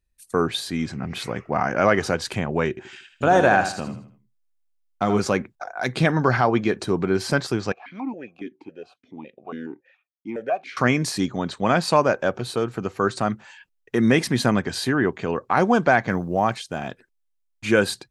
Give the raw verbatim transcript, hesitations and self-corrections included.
first season. I'm just like, wow. I, like I said, I just can't wait. But I had asked him. I was like, I can't remember how we get to it, but it essentially was like, how do we get to this point where, you know, that train sequence, when I saw that episode for the first time, it makes me sound like a serial killer. I went back and watched that just